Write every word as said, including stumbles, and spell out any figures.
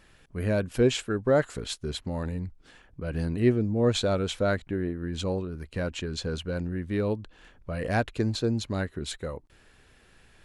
We had fish for breakfast this morning, but an even more satisfactory result of the catches has been revealed by Atkinson's microscope.